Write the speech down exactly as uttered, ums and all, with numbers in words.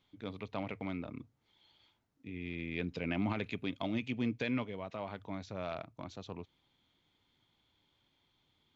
que nosotros estamos recomendando. Y entrenemos al equipo, a un equipo interno que va a trabajar con esa, con esa solución.